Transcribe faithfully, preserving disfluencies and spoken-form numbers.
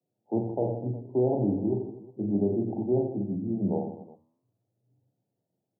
retrace l'histoire de l'ours et de la découverte du vivant.